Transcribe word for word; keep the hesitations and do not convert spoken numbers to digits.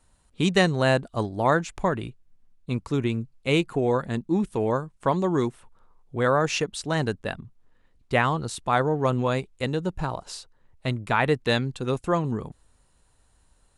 He then led a large party, including Acor and Uthor, from the roof, where our ships landed them, down a spiral runway into the palace, and guided them to the throne room.